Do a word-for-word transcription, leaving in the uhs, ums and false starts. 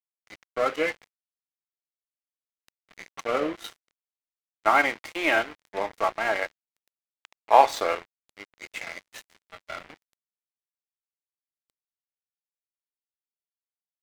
project. Close. nine and ten, as long as I'm at it, also need to be changed.